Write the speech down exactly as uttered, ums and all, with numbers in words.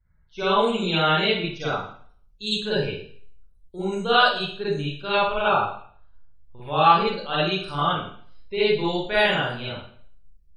चौं ञ्याणें बिच्चा इक हे। उं'दा इक निक्का भरा वाहिद अली खान ते दो भैनां हियां।